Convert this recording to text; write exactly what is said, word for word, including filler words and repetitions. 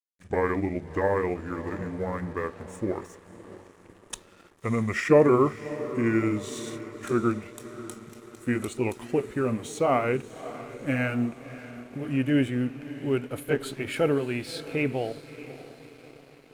by a little dial here that you wind back and forth. And then the shutter is triggered via this little clip here on the side. And what you do is you would affix a shutter release cable